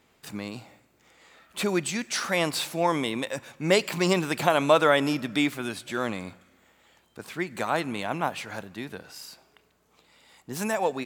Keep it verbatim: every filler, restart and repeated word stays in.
with me. Two, would you transform me, make me into the kind of mother I need to be for this journey? But three, guide me. I'm not sure how to do this. Isn't that what we